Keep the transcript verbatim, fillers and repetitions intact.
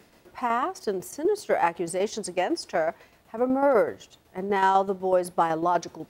Past and sinister accusations against her have emerged, and now the boy's biological